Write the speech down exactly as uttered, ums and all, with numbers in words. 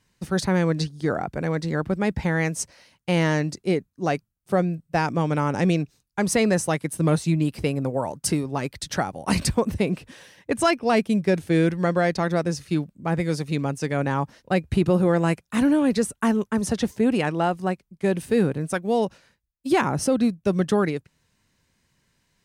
the first time I went to Europe, and I went to Europe with my parents, and it like from that moment on, I mean, I'm saying this like it's the most unique thing in the world to like to travel. I don't think it's like liking good food. Remember I talked about this a few, I think it was a few months ago now, like people who are like, I don't know, I just, I, I'm such a foodie. I love like good food. And it's like, well, yeah, so do the majority of people.